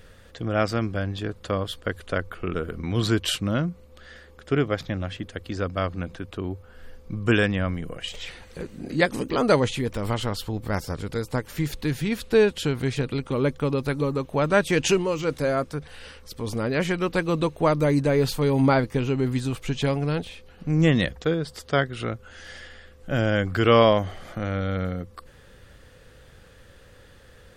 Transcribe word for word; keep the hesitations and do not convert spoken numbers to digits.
Tym razem będzie to spektakl muzyczny, który właśnie nosi taki zabawny tytuł Byle nie o miłości. Jak wygląda właściwie ta wasza współpraca? Czy to jest tak fifty fifty, czy wy się tylko lekko do tego dokładacie, czy może teatr z Poznania się do tego dokłada i daje swoją markę, żeby widzów przyciągnąć? Nie, nie. To jest tak, że e, gro e,